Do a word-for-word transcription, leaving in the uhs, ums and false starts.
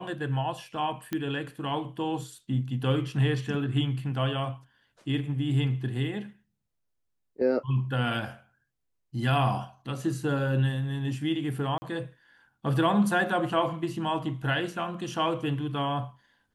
der Maßstab für Elektroautos. Die, die deutschen Hersteller hinken da ja irgendwie hinterher. Ja. Und äh, ja, das ist äh, eine, eine schwierige Frage. Auf der anderen Seite habe ich auch ein bisschen mal die Preise angeschaut. Wenn du da